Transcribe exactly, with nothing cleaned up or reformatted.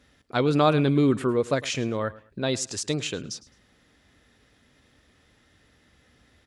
I was not in a mood for reflection or nice distinctions.